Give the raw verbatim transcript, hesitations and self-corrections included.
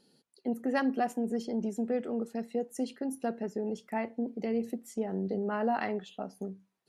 Insgesamt lassen sich in diesem Bild ungefähr vierzig Künstlerpersönlichkeiten identifizieren, den Maler eingeschlossen.